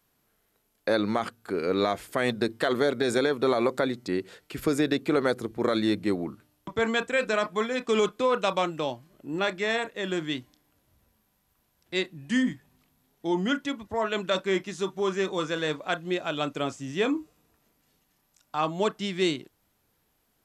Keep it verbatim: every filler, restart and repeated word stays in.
Elle marque la fin de calvaire des élèves de la localité qui faisaient des kilomètres pour rallier Géoul. On permettrait de rappeler que le taux d'abandon naguère élevé est dû aux multiples problèmes d'accueil qui se posaient aux élèves admis à l'entrée en sixième, a motivé